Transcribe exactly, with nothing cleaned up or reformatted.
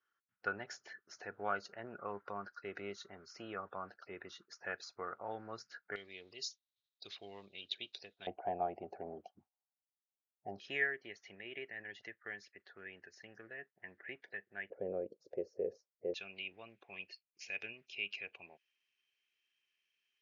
The next stepwise N O bond cleavage and C O bond cleavage steps were almost barrierless to form a triplet nitranoid intermediate. And here the estimated energy difference between the singlet and triplet nitranoid species is only one point seven kilocalorie per mole.